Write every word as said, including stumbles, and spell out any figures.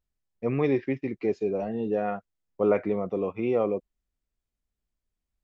es muy difícil que se dañe ya por la climatología o lo